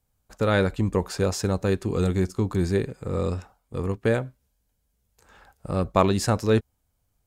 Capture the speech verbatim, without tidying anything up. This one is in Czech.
která je takým proxy asi na tady tu energetickou krizi v Evropě. Pár lidí se na to tady